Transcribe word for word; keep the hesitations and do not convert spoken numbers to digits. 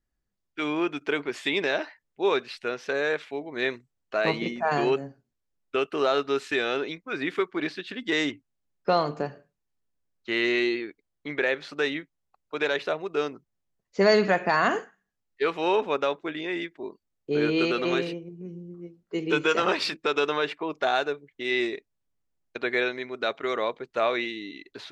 Tudo tranquilo. Sim, né? Pô, distância é fogo mesmo. Tá aí do, Complicada. do outro lado do oceano. Inclusive, foi por isso que eu te liguei. Conta. Que em breve isso daí poderá estar mudando. Você vai vir pra cá? Eu vou, vou dar um pulinho aí, pô. Eu tô dando umas, E... tô dando Delícia. umas, tô dando uma escoltada, porque eu tô querendo me mudar pra Europa e tal. E